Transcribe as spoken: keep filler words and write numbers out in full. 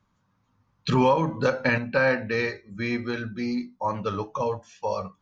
Throughout the entire day we will be on the lookout for